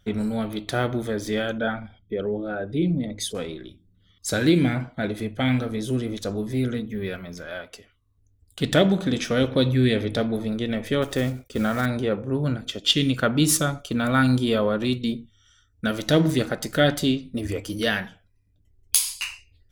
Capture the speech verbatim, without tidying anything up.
alinunua vitabu vya ziada vya lugha adhimu ya Kiswahili. Salima alivipanga vizuri vitabu vile juu ya meza yake. Kitabu kilichowekwa juu ya vitabu vingine vyote kina rangi ya bluu na cha chini kabisa kina rangi ya waridi na vitabu vya katikati ni vya kijani.